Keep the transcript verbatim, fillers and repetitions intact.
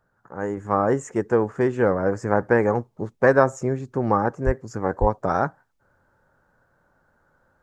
Aí vai, esquenta o feijão. Aí você vai pegar um- uns pedacinhos de tomate, né? Que você vai cortar.